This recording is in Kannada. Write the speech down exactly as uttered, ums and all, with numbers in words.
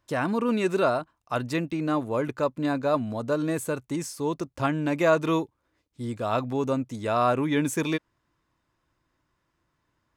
ಕ್ಯಾಮರೂನ್ ಎದುರ ಅರ್ಜೆಂಟೀನಾ ವರ್ಲ್ಡ್ ಕಪ್ನ್ಯಾಗ ಮೊದಲ್ನೇ ಸರ್ತಿ ಸೋತ್ ಥಣ್ಣಗೇ ಆದ್ರು, ಹೀಗ್ ಆಗ್ಭೌದಂತ ಯಾರೂ ಎಣಸಿರ್ಲಿಲ್ಲಾ.